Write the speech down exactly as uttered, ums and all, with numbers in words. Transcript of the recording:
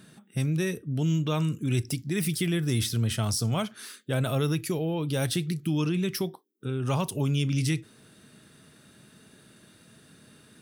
hem de bundan ürettikleri fikirleri değiştirme şansın var. Yani aradaki o gerçeklik duvarıyla çok rahat oynayabilecek